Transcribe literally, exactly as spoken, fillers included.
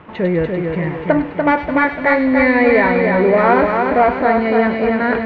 Joyo tiga. Tempat makannya yang luas, rasanya yang enak,